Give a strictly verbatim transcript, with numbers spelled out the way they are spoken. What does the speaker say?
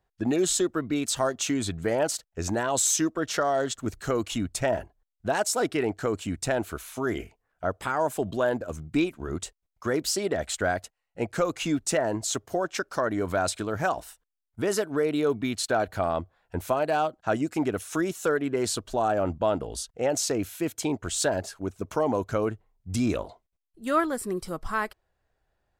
The new SuperBeets Heart Chews Advanced is now supercharged with Co Q ten. That's like getting Co Q ten for free. Our powerful blend of beetroot, grapeseed extract, and Co Q ten supports your cardiovascular health. Visit radio beets dot com and find out how you can get a free thirty-day supply on bundles and save fifteen percent with the promo code DEAL. You're listening to a podcast.